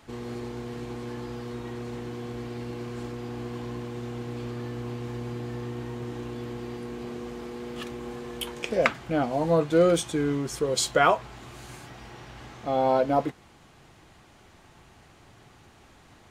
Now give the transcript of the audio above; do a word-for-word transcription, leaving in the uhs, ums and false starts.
Okay, now all I'm going to do is to throw a spout. Uh, now,